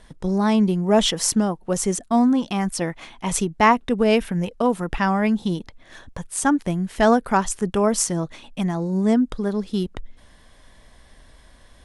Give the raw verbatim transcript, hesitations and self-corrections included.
A blinding rush of smoke was his only answer as he backed away from the overpowering heat, but something fell across the door sill in a limp little heap.